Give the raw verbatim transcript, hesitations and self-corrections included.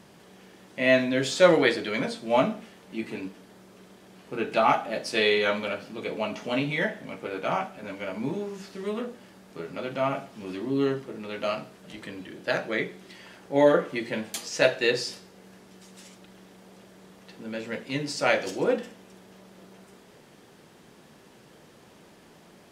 And there's several ways of doing this. One, you can put a dot at, say, I'm going to look at one twenty here. I'm going to put a dot, and then I'm going to move the ruler, put another dot, move the ruler, put another dot. You can do it that way. Or you can set this to the measurement inside the wood.